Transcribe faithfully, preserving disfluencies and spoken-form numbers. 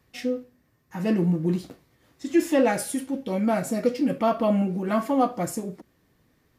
avec le Mugoli. Si tu fais l'astuce pour tomber enceinte, que tu ne parles pas Mugu, l'enfant va passer au...